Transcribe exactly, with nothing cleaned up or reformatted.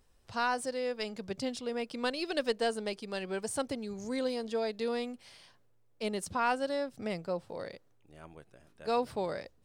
positive and could potentially make you money, even if it doesn't make you money, but if it's something you really enjoy doing and it's positive, man, go for it. Yeah, I'm with that. Definitely. Go for it.